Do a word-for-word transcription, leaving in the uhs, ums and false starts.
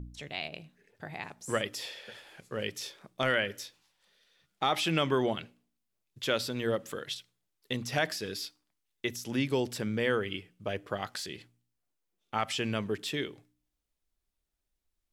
yesterday, perhaps. Right, right. All right. Option number one. Justin, you're up first. In Texas, it's legal to marry by proxy. Option number two.